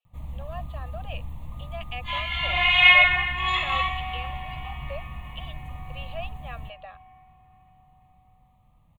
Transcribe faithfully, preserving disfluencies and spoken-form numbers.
ᱱᱚᱣᱟ ᱪᱟᱸᱫᱳ ᱨᱮ ᱤᱧᱟᱜ ᱮᱠᱟᱣᱩᱱᱴ ᱨᱮ ᱠᱟᱹᱣᱰᱤ ᱮᱢ ᱦᱩᱭ ᱞᱮᱱᱛᱮ ᱤᱧ ᱨᱤᱦᱟᱹᱭᱤᱧ ᱧᱟᱢ ᱞᱮᱫᱟ।